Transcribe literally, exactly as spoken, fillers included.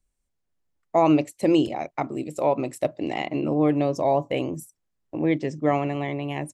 all mixed to me. I, I believe it's all mixed up in that. And the Lord knows all things. And we're just growing and learning as